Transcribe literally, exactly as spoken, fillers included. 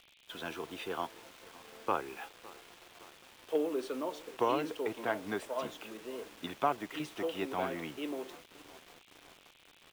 Sous un jour différent, Paul. Paul est agnostique. Il parle du Christ qui est en lui.